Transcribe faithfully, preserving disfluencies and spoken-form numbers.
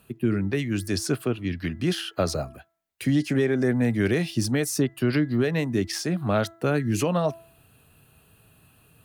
sektöründe yüzde sıfır virgül bir azaldı. TÜİK verilerine göre hizmet sektörü güven endeksi Mart'ta yüz on altı